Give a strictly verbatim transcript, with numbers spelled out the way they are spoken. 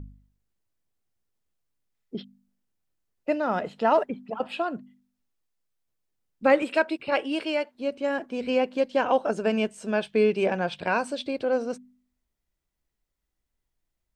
Ich, genau, ich glaube ich glaub schon. Weil ich glaube, die K I reagiert ja, die reagiert ja auch, also wenn jetzt zum Beispiel die an der Straße steht oder so,